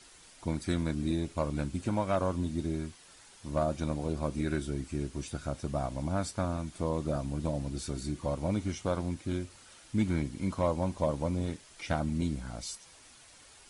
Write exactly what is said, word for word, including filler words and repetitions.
کمیته ملی پارالمپیک ما قرار میگیره و جناب آقای هادی رضایی که پشت خط برنامه هستن تا در مورد آماده سازی کاروان کشورمون که میدونید این کاروان کاروان کمی هست